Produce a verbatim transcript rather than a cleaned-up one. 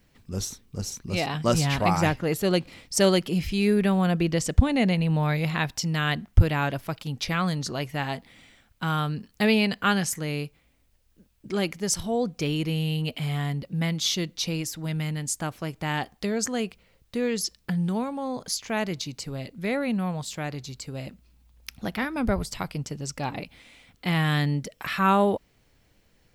let's let's let's yeah, let's yeah, try. Exactly. So like so like if you don't want to be disappointed anymore, you have to not put out a fucking challenge like that. Um, I mean, honestly, like this whole dating and men should chase women and stuff like that, there's like there's a normal strategy to it, very normal strategy to it. Like I remember I was talking to this guy and how